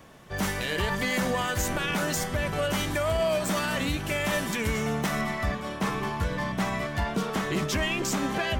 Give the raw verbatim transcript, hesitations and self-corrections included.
And if he wants my respect, well, he knows what he can do. He drinks and bet